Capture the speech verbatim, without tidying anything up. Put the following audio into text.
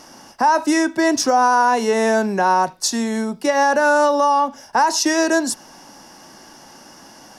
Have you been trying not to get along? I shouldn't